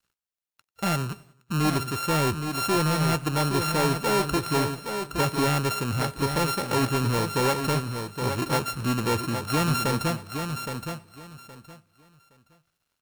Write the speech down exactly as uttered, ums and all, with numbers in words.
And needless to say, C N N had them on the show very quickly. Kathy Anderson had Professor Adrian Hill, director of the Oxford University Gen Centre.